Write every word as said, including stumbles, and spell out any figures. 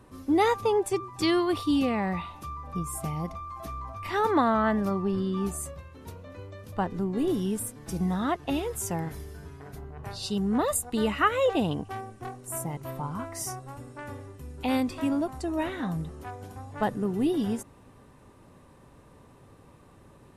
"Nothing to do here," he said. "Come on, Louise." But Louise did not answer. "She must be hiding," said Fox. And he looked around, but Louise